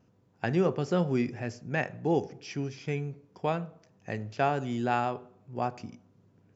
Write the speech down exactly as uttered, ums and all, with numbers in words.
I knew a person who has met both Choo Keng Kwang and Jah Lelawati